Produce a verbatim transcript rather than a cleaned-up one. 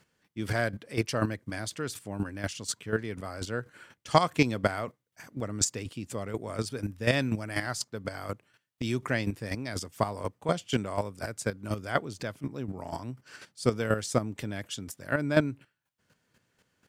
You've had H R McMaster, as former national security advisor, talking about what a mistake he thought it was. And then when asked about the Ukraine thing as a follow-up question to all of that, said, no, that was definitely wrong. So there are some connections there. And then